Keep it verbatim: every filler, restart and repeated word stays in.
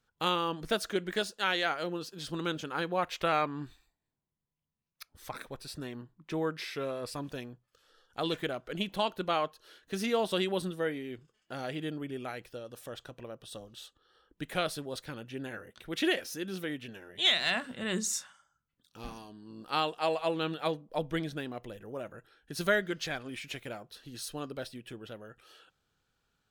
Um, but that's good because, uh, yeah, I, was, I just want to mention, I watched, um, fuck, what's his name? George, uh, something. I'll look it up. And he talked about, because he also, he wasn't very, uh, he didn't really like the, the first couple of episodes because it was kind of generic, which it is. It is very generic. Yeah, it is. Um, I'll, I'll, I'll, I'll, I'll bring his name up later, whatever. It's a very good channel. You should check it out. He's one of the best YouTubers ever.